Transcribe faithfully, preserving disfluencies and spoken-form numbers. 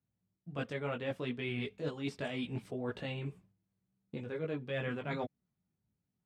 but they're going to definitely be at least an eight and four team. You know, they're going to do better. They're not going